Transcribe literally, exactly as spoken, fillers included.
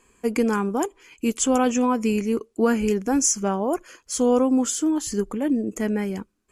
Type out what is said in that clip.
Akken Remḍan yetturaǧu ad yili wahil d anesbaɣur sɣur Umussu Asdukklan n tama-a.